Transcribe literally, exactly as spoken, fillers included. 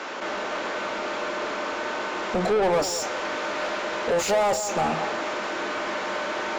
Голос. Ужасно.